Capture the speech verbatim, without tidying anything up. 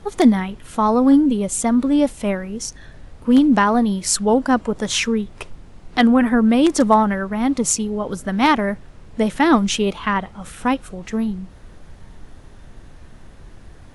of the night following the assembly of fairies, Queen Balanice woke up with a shriek, and when her maids of honor ran to see what was the matter, they found she had had a frightful dream.